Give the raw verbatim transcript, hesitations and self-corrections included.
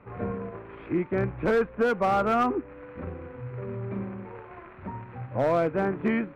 She can touch the bottom. Oh, then she's